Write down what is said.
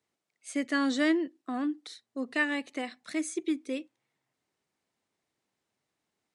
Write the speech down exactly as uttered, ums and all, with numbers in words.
C'est un jeune ent au caractère précipité.